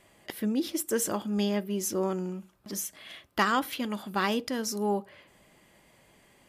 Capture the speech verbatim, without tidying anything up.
Für mich ist das auch mehr wie so ein, das darf ja noch weiter so